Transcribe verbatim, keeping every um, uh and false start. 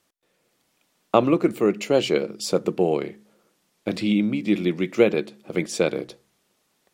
"I'm looking for a treasure," said the boy, and he immediately regretted having said it.